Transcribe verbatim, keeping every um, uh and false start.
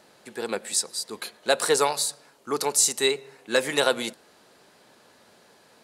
récupérer ma puissance. Donc la présence, l'authenticité, la vulnérabilité.